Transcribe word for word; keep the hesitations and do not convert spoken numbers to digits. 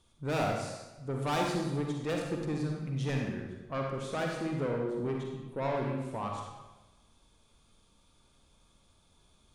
Thus, the vices which despotism engenders are precisely those which equality fosters.